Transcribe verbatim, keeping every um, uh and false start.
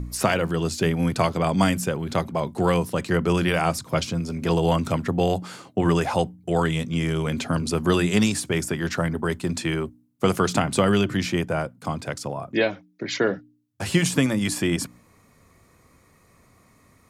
side of real estate, when we talk about mindset, when we talk about growth, like your ability to ask questions and get a little uncomfortable will really help orient you in terms of really any space that you're trying to break into for the first time. So I really appreciate that context a lot. Yeah, for sure. A huge thing that you see